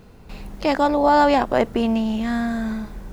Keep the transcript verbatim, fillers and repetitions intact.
แกก็รู้ว่าเราอยากไปปีนี้อ่ะ